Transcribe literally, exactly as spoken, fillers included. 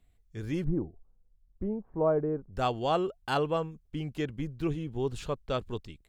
review pink ফ্লয়েডের ‘the wall’ album পিংকের বিদ্রোহী বোধসত্ত্বার প্রতীক